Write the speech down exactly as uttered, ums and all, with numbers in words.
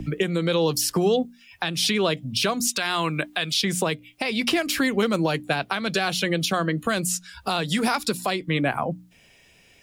in the middle of school, and she like jumps down and she's like, hey, you can't treat women like that. I'm a dashing and charming prince. Uh, you have to fight me now.